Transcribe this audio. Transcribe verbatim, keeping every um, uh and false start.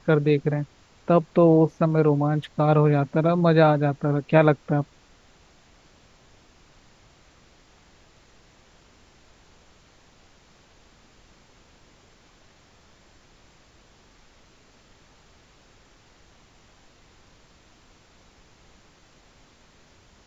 कर देख रहे हैं, तब तो उस समय रोमांचकार हो जाता रहा, मजा आ जाता रहा। क्या लगता है?